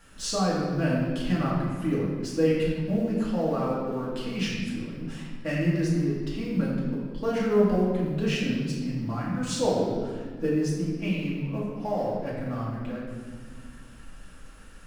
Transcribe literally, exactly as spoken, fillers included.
side of men cannot be feelings. They can only call out or occasion feeling, and it is the attainment of pleasurable conditions in mind or soul that is the aim of all economic activity.